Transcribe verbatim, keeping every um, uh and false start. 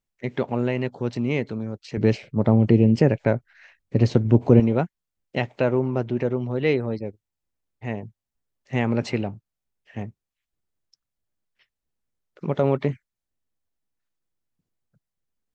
একটু অনলাইনে খোঁজ নিয়ে তুমি হচ্ছে বেশ মোটামুটি রেঞ্জের একটা রিসোর্ট বুক করে নিবা। একটা রুম বা দুইটা রুম হইলেই হয়ে যাবে। হ্যাঁ, হ্যাঁ আমরা ছিলাম। হ্যাঁ, মোটামুটি।